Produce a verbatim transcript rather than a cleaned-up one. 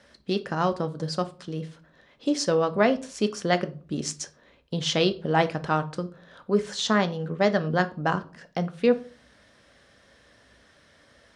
peek out of the soft cliff, he saw a great six-legged beast, in shape like a turtle, with shining red and black back and fearful